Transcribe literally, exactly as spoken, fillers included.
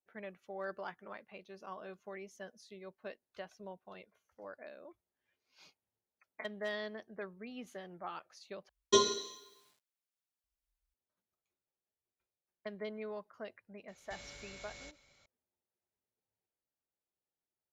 printed four black and white pages. I'll owe forty cents, so you'll put decimal point four zero. And then the reason box, you'll and then you will click the assess fee button.